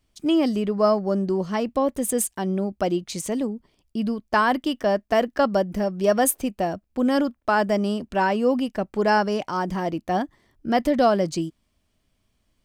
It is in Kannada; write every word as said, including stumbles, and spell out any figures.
ಪ್ರಶ್ನೆಯಲ್ಲಿರುವ ಒಂದು ಹೈಪೊಥೆಸಿಸ್ ಅನ್ನು ಪರೀಕ್ಷಿಸಲು ಇದು ತಾರ್ಕಿಕ ತರ್ಕಬದ್ಧ ವ್ಯವಸ್ಥಿತ ಪುನರುತ್ಪಾದನೆ ಪ್ರಾಯೋಗಿಕ ಪುರಾವೆ ಆಧಾರಿತ ಮೆಥೊಡೊಲೊಜಿ.